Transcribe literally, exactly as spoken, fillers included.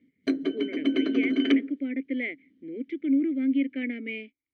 உன்னோட பையன் கணக்கு பாடத்துல நூற்றுக்கு நூறு வாங்கியிருக்கானாமே.